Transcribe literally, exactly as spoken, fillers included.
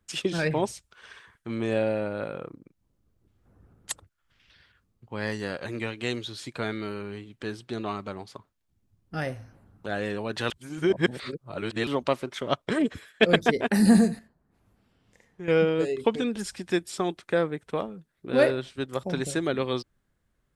je Ouais. pense. Mais euh, ouais, il y a Hunger Games aussi quand même, euh, il pèse bien dans la balance, hein. Ouais. Allez, on va dire Bon, bon, bon. ah, le délai, ils n'ont pas fait de choix. Ok. Euh, Bah, trop bien de écoute. discuter de ça en tout cas avec toi. Ouais, Euh, je vais devoir te laisser franchement. malheureusement.